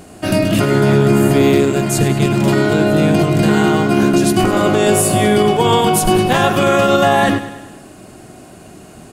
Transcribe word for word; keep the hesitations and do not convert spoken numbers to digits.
Can you feel it taking hold of you now? Just promise you won't ever let